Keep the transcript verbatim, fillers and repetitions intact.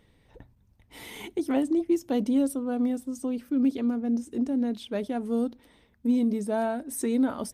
Ich weiß nicht, wie es bei dir ist, aber bei mir ist es so, ich fühle mich immer, wenn das Internet schwächer wird, wie in dieser Szene aus